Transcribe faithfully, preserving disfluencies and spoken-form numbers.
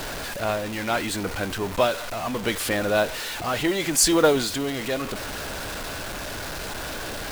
uh, and you're not using the pen tool, but uh, I'm a big fan of that. Uh, here you can see what I was doing again with the